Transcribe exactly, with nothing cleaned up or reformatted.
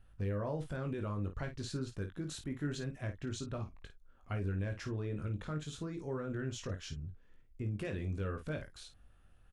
They are all founded on the practices that good speakers and actors adopt, either naturally and unconsciously or under instruction, in getting their effects.